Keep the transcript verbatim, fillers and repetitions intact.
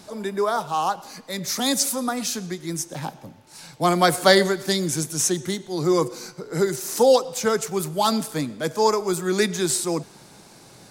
into our heart, and transformation begins to happen. One of my favorite things is to see people who have who thought church was one thing. They thought it was religious or